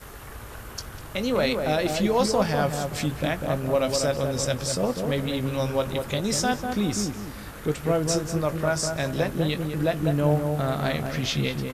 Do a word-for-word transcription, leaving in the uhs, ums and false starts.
Anyway, uh, if you also have feedback on what I've said on this episode, maybe even on what Evgeny said, please go to private citizen dot press and let me let me know. Uh, I appreciate it.